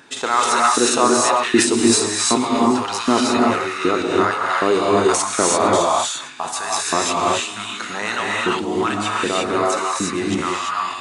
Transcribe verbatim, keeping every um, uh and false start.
čtrnáct padesát pět jsem a co je zvláštní, nejenom do úmrtí, která byla běžná.